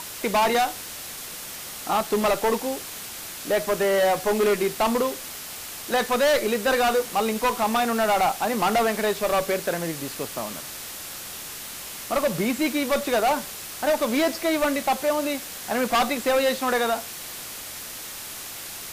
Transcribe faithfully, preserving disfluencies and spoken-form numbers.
భార్య, తుమ్మల కొడుకు, లేకపోతే పొంగులేటి తమ్ముడు, లేకపోతే వీళ్ళిద్దరు కాదు మళ్ళీ ఇంకొక అమ్మాయిని ఉన్నాడా అని మండ వెంకటేశ్వరరావు పేరు తెర మీదకి తీసుకొస్తా ఉన్నారు. మరొక బీసీకి ఇవ్వచ్చు కదా, అని ఒక విహెచ్కే ఇవ్వండి తప్పేముంది, అని మీ పార్టీకి సేవ చేసినోడే కదా.